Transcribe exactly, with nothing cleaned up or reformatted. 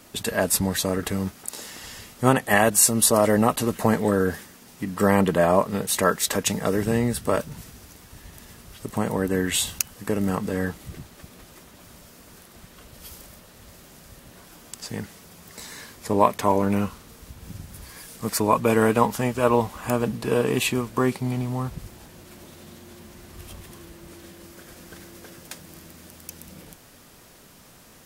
just to add some more solder to them. You want to add some solder, not to the point where you ground it out and it starts touching other things, but to the point where there's a good amount there. See, it's a lot taller now. Looks a lot better. I don't think that'll have an uh, issue of breaking anymore.